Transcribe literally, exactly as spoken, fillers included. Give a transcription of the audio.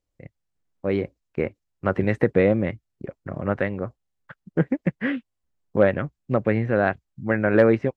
Eh, Oye, ¿qué? ¿No tienes T P M? Yo, no, no tengo. Bueno, no puedes instalar. Bueno, le hice